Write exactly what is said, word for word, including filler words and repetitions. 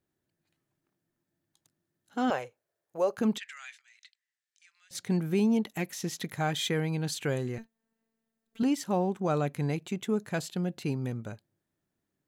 Hi, welcome to DriveMate, your most convenient access to car sharing in Australia. Please hold while I connect you to a customer team member.